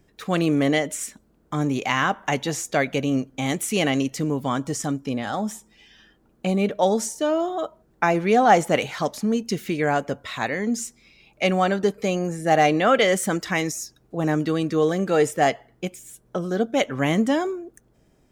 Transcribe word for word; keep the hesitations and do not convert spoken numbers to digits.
twenty minutes on the app, I just start getting antsy and I need to move on to something else. And it also, I realized that it helps me to figure out the patterns. And one of the things that I notice sometimes when I'm doing Duolingo is that it's a little bit random.